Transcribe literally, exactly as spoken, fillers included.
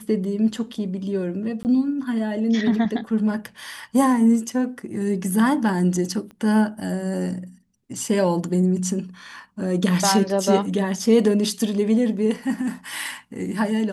istediğimi çok iyi biliyorum ve bunun hayalini birlikte kurmak yani çok e, güzel bence. Çok da e, şey oldu benim için. E, Bence de. gerçekçi, gerçeğe dönüştürülebilir bir e, hayal